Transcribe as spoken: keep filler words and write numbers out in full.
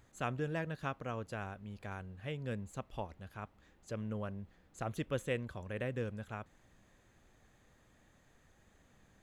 สามเดือนแรกนะครับเราจะมีการให้เงินซัพพอร์ตนะครับจำนวน สามสิบเปอร์เซ็นต์ ของรายได้เดิมนะครับ